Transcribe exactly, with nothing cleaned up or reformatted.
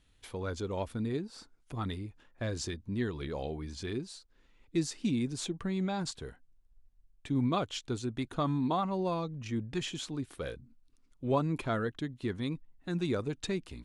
as it often is, funny as it nearly always is, is he the supreme master. Too much does it become monologue judiciously fed, one character giving and the other taking.